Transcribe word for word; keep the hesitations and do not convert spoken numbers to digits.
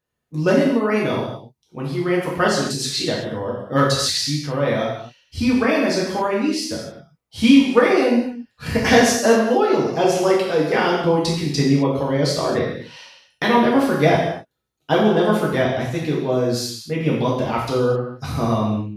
Lenin Moreno, when he ran for president to succeed Ecuador, or to succeed Correa, he ran as a Correísta. He ran as a loyal, as like, a, yeah, I'm going to continue what Correa started. And I'll never forget. I will never forget. I think it was maybe a month after um,